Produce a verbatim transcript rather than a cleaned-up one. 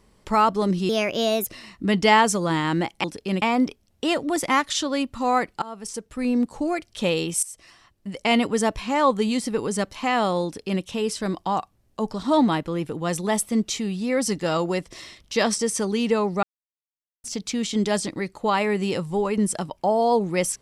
problem here is midazolam, and it was actually part of a Supreme Court case, and it was upheld, the use of it was upheld in a case from Oklahoma, I believe it was, less than two years ago, with Justice Alito writing, the Constitution doesn't require the avoidance of all risk